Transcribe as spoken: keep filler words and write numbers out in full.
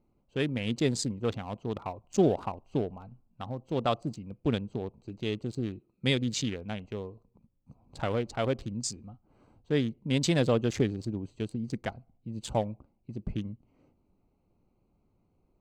所以每一件事你都想要做得好，做好做满，然后做到自己不能做，直接就是没有力气了，那你就才会才会停止嘛。所以年轻的时候就确实是如此，就是一直赶，一直冲，一直拼。